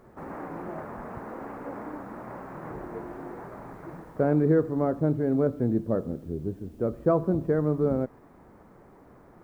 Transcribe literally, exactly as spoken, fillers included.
Time to hear from our Country and Western Department. This is Doug Shelton, Chairman of the